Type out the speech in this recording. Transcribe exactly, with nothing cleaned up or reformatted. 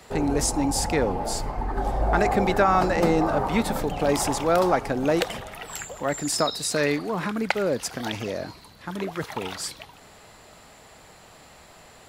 listening skills. And it can be done in a beautiful place as well, like a lake, where I can start to say, well, how many birds can I hear? How many ripples?